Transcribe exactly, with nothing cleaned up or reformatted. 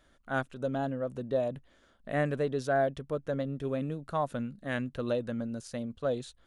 after the manner of the dead, and they desired to put them into a new coffin, and to lay them in the same place,